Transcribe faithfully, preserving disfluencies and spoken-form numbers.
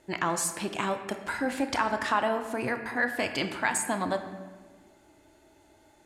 and else pick out the perfect avocado for your perfect impress them on the